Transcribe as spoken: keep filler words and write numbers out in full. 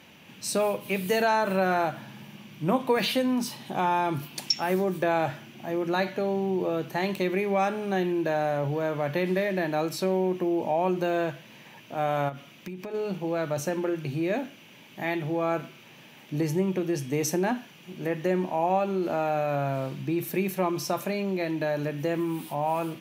So if there are uh, no questions, um, I would uh, I would like to uh, thank everyone and uh, who have attended, and also to all the uh, people who have assembled here and who are listening to this Desana. Let them all uh, be free from suffering, and uh, let them all